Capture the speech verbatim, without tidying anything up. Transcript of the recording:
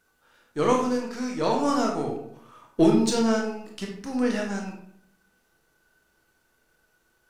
여러분은 그 영원하고 온전한 기쁨을 향한